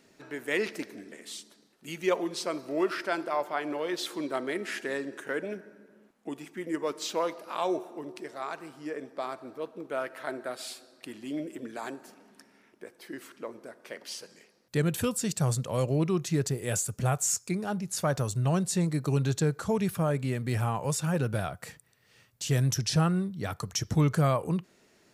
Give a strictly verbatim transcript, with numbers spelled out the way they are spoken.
bewältigen lässt, wie wir unseren Wohlstand auf ein neues Fundament stellen können. Und ich bin überzeugt, auch und gerade hier in Baden-Württemberg kann das gelingen im Land der Tüftler und der Käpsele. Der mit vierzigtausend Euro dotierte erste Platz ging an die zweitausendneunzehn gegründete Codify GmbH aus Heidelberg. Tien Tu Chan, Jakob Czepulka und